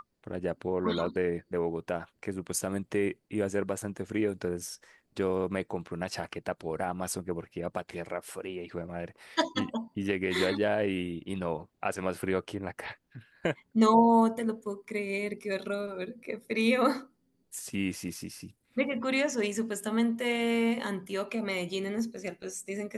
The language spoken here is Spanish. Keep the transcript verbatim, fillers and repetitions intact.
por allá por los lados de, de Bogotá, que supuestamente iba a ser bastante frío, entonces yo me compré una chaqueta por Amazon, que porque iba para tierra fría, hijo de madre, y, y llegué yo allá y, y no, hace más frío aquí en la casa. No te lo puedo creer, qué horror, qué frío. Sí, sí, sí, sí. Ve qué curioso, y supuestamente Antioquia, Medellín en especial, pues dicen que